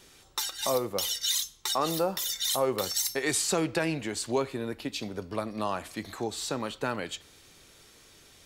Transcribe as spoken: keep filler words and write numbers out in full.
over, under, over. It is so dangerous working in the kitchen with a blunt knife. You can cause so much damage.